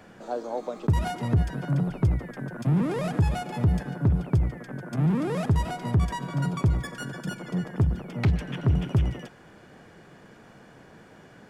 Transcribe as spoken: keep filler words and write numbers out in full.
It has a whole bunch of...